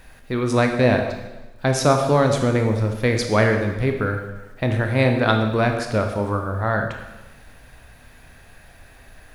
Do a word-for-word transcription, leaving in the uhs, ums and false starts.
It was like that. I saw Florence running with a face whiter than paper, and her hand on the black stuff over her heart.